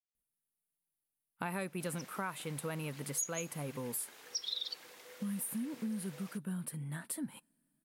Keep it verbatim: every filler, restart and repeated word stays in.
I hope he doesn't crash into any of the display tables. I think there's a book about anatomy.